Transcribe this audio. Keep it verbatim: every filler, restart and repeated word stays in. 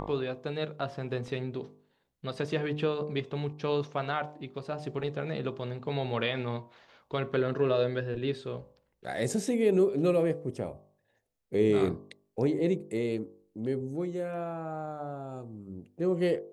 podría tener ascendencia hindú. No sé si has visto, visto muchos fanart y cosas así por internet y lo ponen como moreno, con el pelo enrulado en vez de liso. Ah, eso sí que no, no lo había escuchado. Eh, Ah, Oye, Eric, eh, me voy a... mm, Tengo que